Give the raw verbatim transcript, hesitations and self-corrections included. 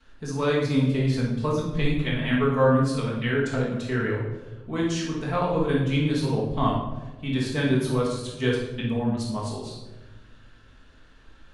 His legs he encased in pleasant pink and amber garments of an airtight material, which, with the help of an ingenious little pump, he distended so as to suggest enormous muscles.